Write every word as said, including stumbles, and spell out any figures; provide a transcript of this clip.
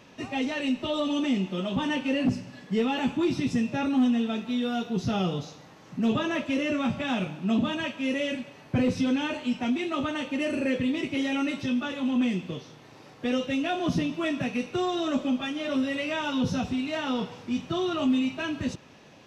Callar en todo momento, nos van a querer llevar a juicio y sentarnos en el banquillo de acusados, nos van a querer bajar, nos van a querer presionar y también nos van a querer reprimir, que ya lo han hecho en varios momentos. Pero tengamos en cuenta que todos los compañeros delegados, afiliados y todos los militantes